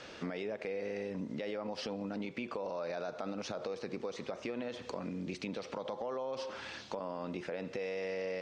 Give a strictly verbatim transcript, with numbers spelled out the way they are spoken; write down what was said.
A medida que ya llevamos un año y pico adaptándonos a todo este tipo de situaciones, con distintos protocolos, con diferentes